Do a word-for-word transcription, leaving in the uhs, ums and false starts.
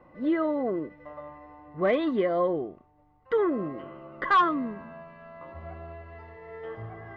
忧，唯有杜康。